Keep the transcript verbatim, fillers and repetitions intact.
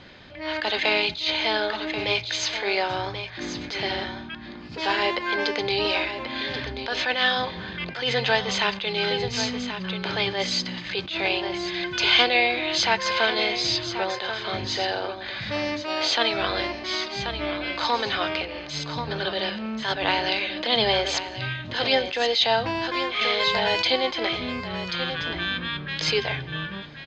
I've got a very chill mix for y'all to vibe into the new year. But for now, please enjoy this afternoon's playlist featuring tenor saxophonist Roland Alfonso, Sonny Rollins, Coleman Hawkins, and a little bit of Albert Eiler. But anyways, hope you enjoy the show, and uh, tune in tonight. See you there.